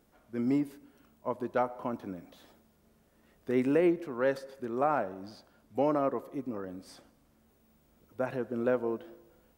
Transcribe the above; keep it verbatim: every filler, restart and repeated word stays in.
the myth of the Dark Continent. They lay to rest the lies born out of ignorance that have been leveled